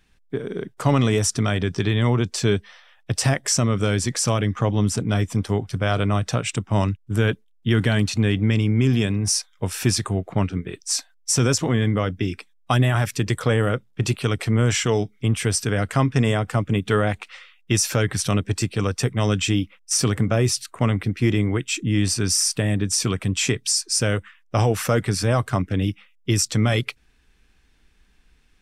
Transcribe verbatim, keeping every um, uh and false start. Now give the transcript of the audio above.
uh, commonly estimated that in order to attack some of those exciting problems that Nathan talked about and I touched upon, that you're going to need many millions of physical quantum bits. So that's what we mean by big. I now have to declare a particular commercial interest of our company. Our company, Dirac, is focused on a particular technology, silicon-based quantum computing, which uses standard silicon chips. So the whole focus of our company is to make